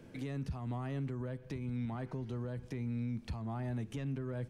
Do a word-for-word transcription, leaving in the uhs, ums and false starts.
Again, Tom Eyen directing, Michael directing, Tom Eyen again directing.